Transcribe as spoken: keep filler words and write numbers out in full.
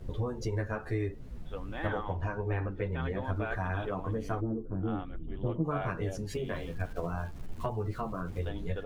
ขอโทษจริงๆนะครับคือระบบของทางโรงแรมมันเป็นอย่างนี้ครับลูกค้าเราก็ไม่ทราบว่าลูกค้าเราเพิ่งมาผ่านเอเจนซี่ไหนนะครับแต่ว่าข้อมูลที่เข้ามาเป็นอย่างนี้